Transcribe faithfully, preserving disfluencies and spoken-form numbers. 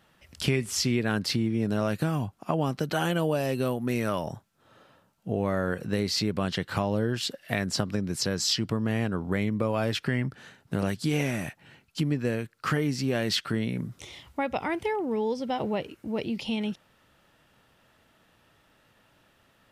kids see it on T V and they're like, oh, I want the Dino Egg oatmeal. Or they see a bunch of colors and something that says Superman or rainbow ice cream. They're like, yeah, give me the crazy ice cream. Right, but aren't there rules about what, what you can and